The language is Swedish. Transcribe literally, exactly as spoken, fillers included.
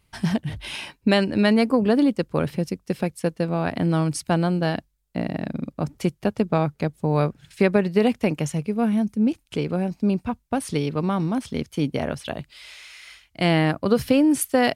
men, men jag googlade lite på det, för jag tyckte faktiskt att det var enormt spännande eh, att titta tillbaka på. För jag började direkt tänka så här, gud, vad har hänt i mitt liv? Vad har hänt i min pappas liv och mammas liv tidigare och sådär? Eh, och då finns det